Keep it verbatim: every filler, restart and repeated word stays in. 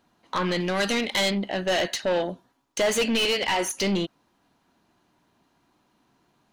on the northern end of the atoll, designated as Denise.